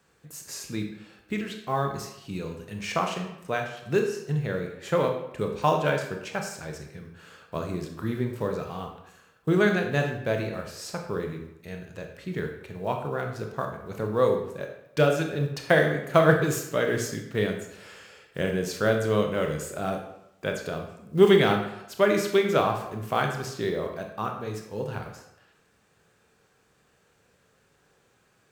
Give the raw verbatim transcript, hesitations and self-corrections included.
Sleep. Peter's arm is healed, and Shawshank, Flash, Liz, and Harry show up to apologize for chastising him while he is grieving for his aunt. We learn that Ned and Betty are separating and that Peter can walk around his apartment with a robe that doesn't entirely cover his spider suit pants, and his friends won't notice. Uh, that's dumb. Moving on, Spidey swings off and finds Mysterio at Aunt May's old house.